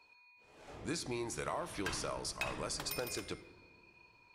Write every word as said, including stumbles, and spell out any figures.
This means that our fuel cells are less expensive to